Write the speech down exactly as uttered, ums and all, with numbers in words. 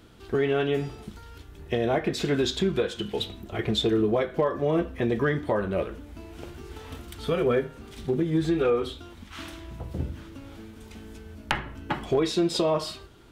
green onion, and I consider this two vegetables. I consider the white part one and the green part another. So anyway, we'll be using those. Hoisin sauce,